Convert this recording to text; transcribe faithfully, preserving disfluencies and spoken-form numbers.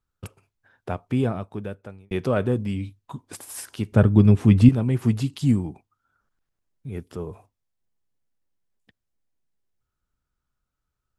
Tapi yang aku datangin itu ada di gu- sekitar Gunung Fuji namanya Fuji Q gitu.